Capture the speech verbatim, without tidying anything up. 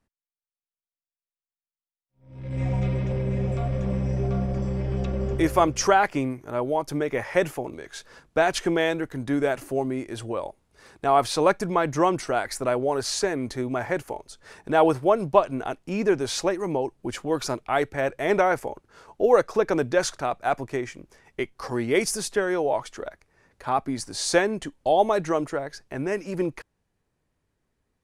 If I'm tracking and I want to make a headphone mix, Batch Commander can do that for me as well. Now I've selected my drum tracks that I want to send to my headphones. And now with one button on either the Slate Remote, which works on iPad and iPhone, or a click on the desktop application, it creates the stereo aux track, copies the send to all my drum tracks, and then even